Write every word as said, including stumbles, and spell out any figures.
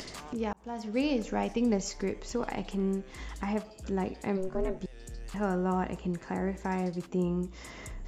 Yeah, plus Ray is writing the script, so I can, I have like, I'm gonna be with her a lot, I can clarify everything.